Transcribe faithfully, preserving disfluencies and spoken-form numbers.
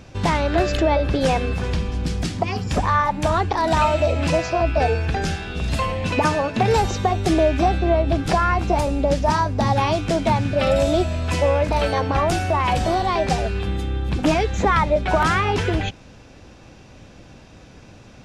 Time is twelve p m Pets are not allowed in this hotel. The hotel accepts major credit cards and reserves the right to temporarily hold an amount prior to arrival. Guests are required to